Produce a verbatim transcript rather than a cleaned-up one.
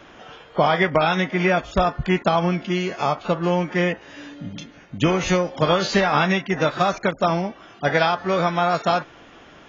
को आगे बढ़ाने के लिए आप सबकी ताउन की, आप सब लोगों के जोश और खरोश से आने की दरख्वास्त करता हूं। अगर आप लोग हमारा साथ